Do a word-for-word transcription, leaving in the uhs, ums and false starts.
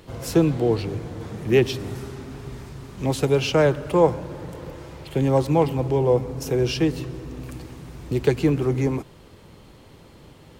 Сын Божий, вечный, но совершает то, что невозможно было совершить никаким другим